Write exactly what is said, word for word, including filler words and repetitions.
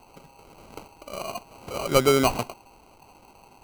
Uh,